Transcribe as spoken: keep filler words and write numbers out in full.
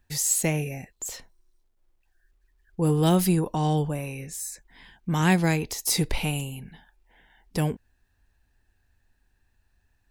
say it. Will love you always, my right to pain. Don't